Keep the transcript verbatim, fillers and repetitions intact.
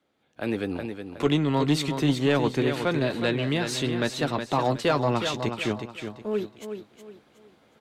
Un événement. Un événement. Pauline, on en discutait hier au téléphone, la, la lumière c'est une matière à part entière dans l'architecture. Oui. oui.